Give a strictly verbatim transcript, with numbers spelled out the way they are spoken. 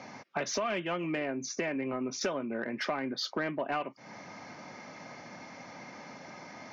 I saw a young man standing on the cylinder and trying to scramble out of